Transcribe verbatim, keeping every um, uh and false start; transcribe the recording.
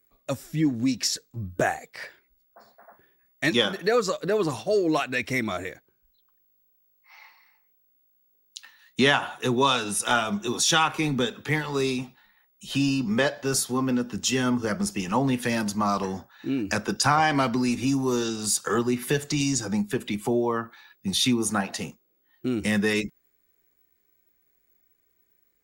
a few weeks back. And yeah. there was a, there was a whole lot that came out here. Yeah, it was. Um, it was shocking, but apparently he met this woman at the gym who happens to be an OnlyFans model. Mm. At the time, I believe he was early fifties, I think fifty-four, I think she was nineteen. Mm. And they